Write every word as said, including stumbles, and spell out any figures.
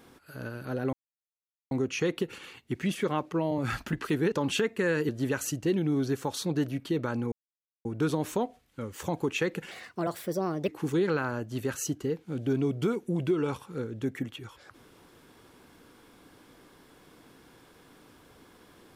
euh, à la langue tchèque. Et puis sur un plan plus privé, en tchèque et diversité, nous nous efforçons d'éduquer bah, nos, nos deux enfants euh, franco-tchèques en leur faisant découvrir la diversité de nos deux ou de leurs euh, deux cultures.